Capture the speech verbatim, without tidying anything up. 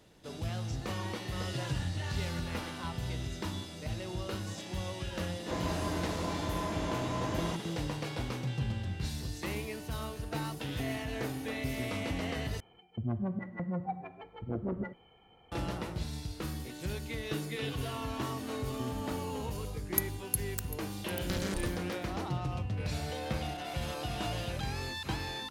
The Wells Bone Mullen, Jeremy Hopkins, Bellywood swollen. We're singing songs about the better bed. Uh, he took his guitar on the road. The grateful people said